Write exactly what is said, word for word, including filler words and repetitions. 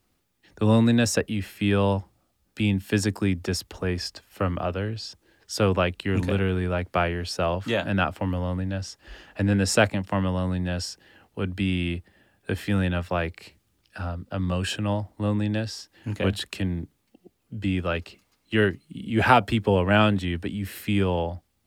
The loneliness that you feel being physically displaced from others. So like you're okay. literally like by yourself yeah. in that form of loneliness. And then the second form of loneliness would be the feeling of like um, emotional loneliness, okay. which can be like you're you have people around you, but you feel